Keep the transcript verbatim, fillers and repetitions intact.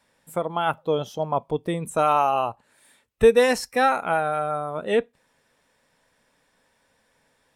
fermato insomma potenza tedesca eh, e